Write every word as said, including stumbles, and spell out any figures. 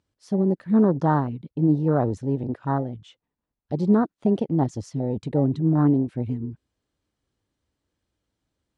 So when the colonel died in the year I was leaving college, I did not think it necessary to go into mourning for him.